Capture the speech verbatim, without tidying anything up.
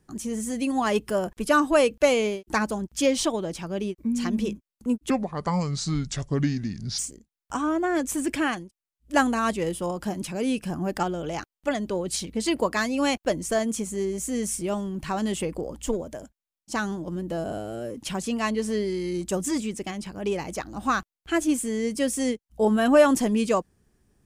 其实是另外一个比较会被大众接受的巧克力产品、嗯、你就把它当成是巧克力零食啊，那吃吃看，让大家觉得说可能巧克力可能会高热量，不能多吃。可是果干因为本身其实是使用台湾的水果做的，像我们的巧心干就是九字橘子干巧克力来讲的话，它其实就是我们会用陈皮酒